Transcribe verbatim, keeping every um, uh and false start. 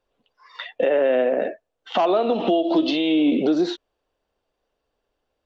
É, falando um pouco de, dos